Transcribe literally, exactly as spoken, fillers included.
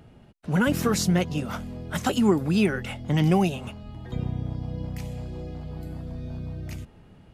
When I first met you, I thought you were weird and annoying.